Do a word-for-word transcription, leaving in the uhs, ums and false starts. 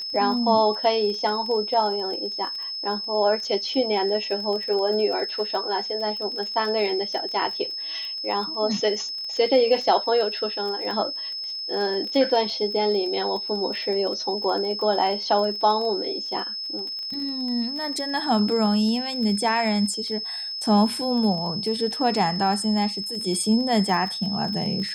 然嗯。后可以相互照应一下。然后而且去年的时候是我女儿出生了，现在是我们三个人的小家庭。然后嗯。随随着一个小朋友出生了，然后，呃，这段时间里面，我父母是有从国内过来稍微帮我们一下，嗯。嗯，那真的很不容易。因为你的家人其实从父母就是拓展到现在是自己新的家庭了，等于说。